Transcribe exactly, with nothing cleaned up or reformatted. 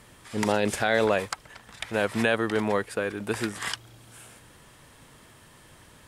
in my entire life, and I've never been more excited. This is